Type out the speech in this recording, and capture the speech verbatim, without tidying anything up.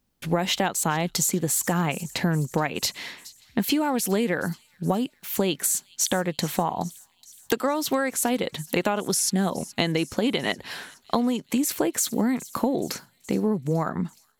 rushed outside to see the sky turn bright. A few hours later, white flakes started to fall. The girls were excited. They thought it was snow, and they played in it. Only these flakes weren't cold. They were warm.